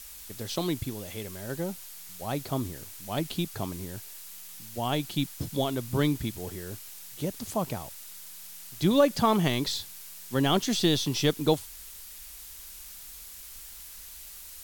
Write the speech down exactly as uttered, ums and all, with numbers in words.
If there's so many people that hate America, why come here? Why keep coming here? Why keep wanting to bring people here? Get the fuck out. Do like Tom Hanks. Renounce your citizenship and go